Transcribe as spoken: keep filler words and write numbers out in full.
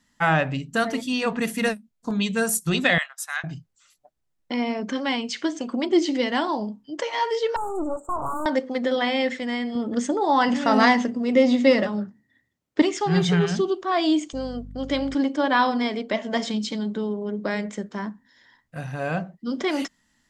sabe? Tanto que eu prefiro as comidas do inverno, sabe? É, eu também. Tipo assim, comida de verão não tem nada de mal. Salada, comida leve, né? Não- Você não olha e fala, ah, É. essa comida é de verão. Principalmente no sul Uhum. do país, que não, não tem muito litoral, né? Ali perto da Argentina, do Uruguai, onde você tá. Aham. Não tem muito.